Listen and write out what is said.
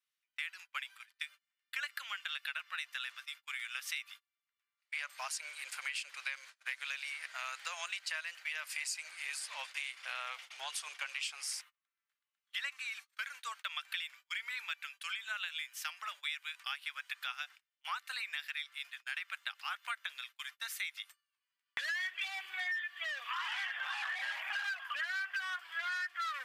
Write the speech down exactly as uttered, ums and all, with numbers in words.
தேடும் பணி குறித்து கிழக்கு மண்டல கடற்படை தளபதி கூறியுள்ள செய்தி. We are passing information to them regularly. Uh, the only challenge we are facing is of the uh, monsoon conditions. இலங்கையில் பெருந்தோட்ட மக்களின் உரிமை மற்றும் தொழிலாளர்களின் சம்பள உயர்வு ஆகியவற்றுக்காக மாத்தளை நகரில் இன்று நடைபெற்ற ஆர்ப்பாட்டங்கள் குறித்த செய்தி.